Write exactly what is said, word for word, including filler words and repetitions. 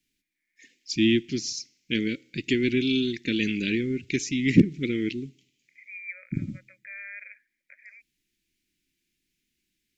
Sí, pues eh, hay que ver el calendario, a ver qué sigue para verlo. Sí, va- nos va a tocar